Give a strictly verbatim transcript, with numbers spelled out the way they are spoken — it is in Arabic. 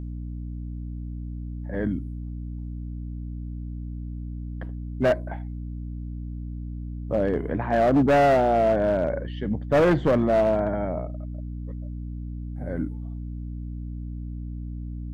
حلو. لا. طيب الحيوان ده ش- مفترس ولا؟ حلو.